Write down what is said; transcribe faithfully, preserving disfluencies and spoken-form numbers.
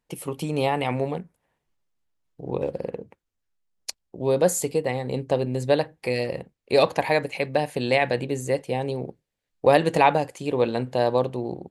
روتيني يعني عموما. و... وبس كده يعني. انت بالنسبة لك آه، ايه اكتر حاجة بتحبها في اللعبة دي بالذات يعني؟ و... وهل بتلعبها كتير ولا انت برضو